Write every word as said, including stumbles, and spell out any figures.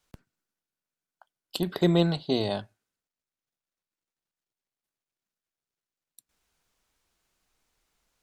Keep him in here!